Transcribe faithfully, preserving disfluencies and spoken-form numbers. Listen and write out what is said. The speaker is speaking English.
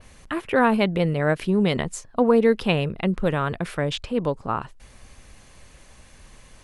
After I had been there a few minutes, a waiter came and put on a fresh tablecloth.